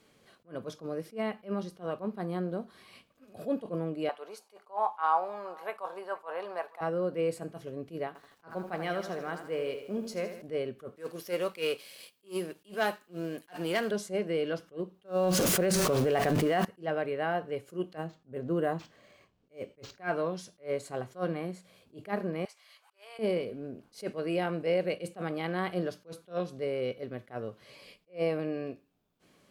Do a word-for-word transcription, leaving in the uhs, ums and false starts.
Bueno, pues como decía, hemos estado acompañando, junto con un guía turístico, a un recorrido por el mercado de Santa Florentina, acompañados además de un chef del propio crucero que iba admirándose de los productos frescos, de la cantidad y la variedad de frutas, verduras, eh, pescados, eh, salazones y carnes que se podían ver esta mañana en los puestos del mercado. Eh,